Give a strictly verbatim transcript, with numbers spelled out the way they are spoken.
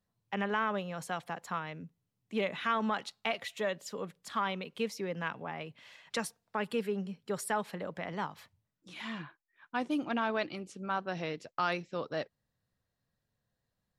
and allowing yourself that time, you know, how much extra sort of time it gives you in that way, just by giving yourself a little bit of love. Yeah. I think when I went into motherhood, I thought that